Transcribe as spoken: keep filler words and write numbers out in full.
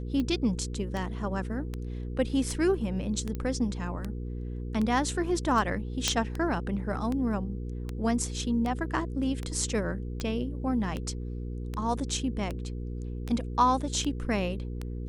He didn't do that, however, but he threw him into the prison tower. And as for his daughter, he shut her up in her own room, whence she never got leave to stir day or night. All that she begged, and all that she prayed,